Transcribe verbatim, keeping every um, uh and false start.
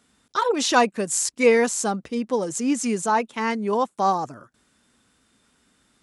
I wish I could scare some people as easy as I can your father."